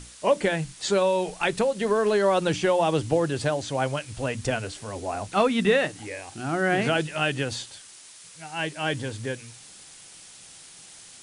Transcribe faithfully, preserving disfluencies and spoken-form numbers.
Okay, so I told you earlier on the show I was bored as hell, so I went and played tennis for a while. Oh, you did? Yeah. All right. I, I just, I, I just didn't.